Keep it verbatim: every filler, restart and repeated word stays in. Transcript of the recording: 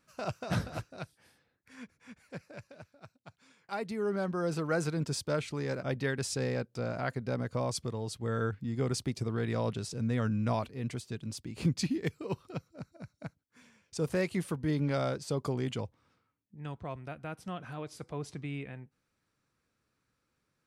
I do remember as a resident, especially at, I dare to say, at uh, academic hospitals where you go to speak to the radiologist and they are not interested in speaking to you. So thank you for being uh, so collegial. No problem. That That's not how it's supposed to be. And